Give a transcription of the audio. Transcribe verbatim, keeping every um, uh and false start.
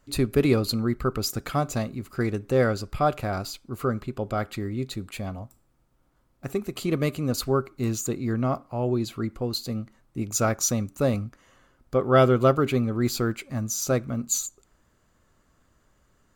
YouTube videos and repurpose the content you've created there as a podcast, referring people back to your YouTube channel. I think the key to making this work is that you're not always reposting the exact same thing, but rather leveraging the research and segments